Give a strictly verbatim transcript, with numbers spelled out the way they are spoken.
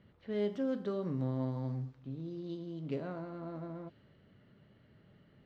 Vedo domanda.